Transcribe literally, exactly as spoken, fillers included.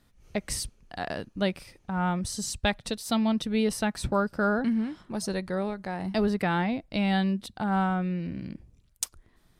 ex- uh, like um, suspected someone to be a sex worker. Mm-hmm. Was it a girl or guy? It was a guy, and um,